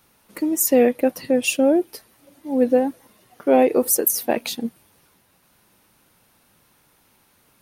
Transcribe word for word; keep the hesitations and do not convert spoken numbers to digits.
The Commissaire cut her short with a cry of satisfaction.